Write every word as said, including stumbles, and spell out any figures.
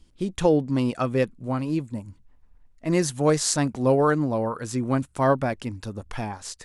He told me of it one evening, and his voice sank lower and lower as he went far back into the past.